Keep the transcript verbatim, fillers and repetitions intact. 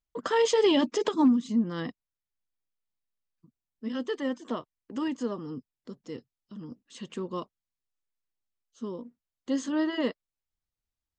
会社でやってたかもしんない。やってた、やってた。ドイツだもん。だって、あの、社長が。そう。で、それで、